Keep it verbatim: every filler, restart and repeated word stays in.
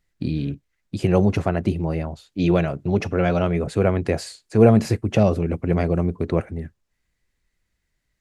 y, y generó mucho fanatismo, digamos. Y bueno, muchos problemas económicos. Seguramente has, seguramente has escuchado sobre los problemas económicos que tuvo Argentina.